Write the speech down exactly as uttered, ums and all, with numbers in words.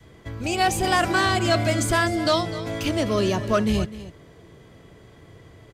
Miras el armario pensando, ¿qué me voy a poner?